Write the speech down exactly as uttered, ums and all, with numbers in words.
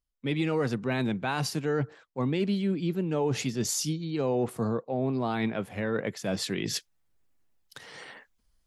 Maybe you know her as a brand ambassador, or maybe you even know she's a C E O for her own line of hair accessories.